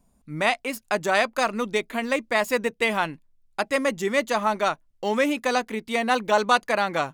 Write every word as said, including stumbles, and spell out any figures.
ਮੈਂ ਇਸ ਅਜਾਇਬ ਘਰ ਨੂੰ ਦੇਖਣ ਲਈ ਪੈਸੇ ਦਿੱਤੇ ਹਨ, ਅਤੇ ਮੈਂ ਜਿਵੇਂ ਚਾਹਾਂਗਾ ਉਵੇਂ ਹੀ ਕਲਾਕ੍ਰਿਤੀਆਂ ਨਾਲ ਗੱਲਬਾਤ ਕਰਾਂਗਾ!